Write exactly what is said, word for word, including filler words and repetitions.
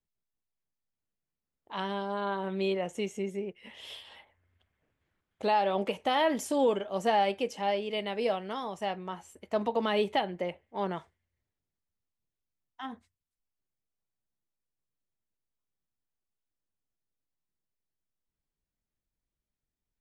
Ah, mira, sí, sí, sí. Claro, aunque está al sur, o sea, hay que ya ir en avión, ¿no? O sea, más, está un poco más distante, ¿o no? Ah,